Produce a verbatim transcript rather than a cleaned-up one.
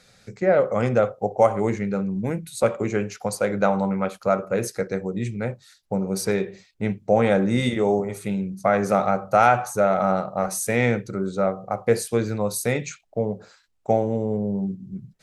que é- ainda ocorre hoje, ainda muito, só que hoje a gente consegue dar um nome mais claro para isso, que é terrorismo, né? Quando você impõe ali, ou enfim, faz a- ataques a, a- a centros, a, a pessoas inocentes com, com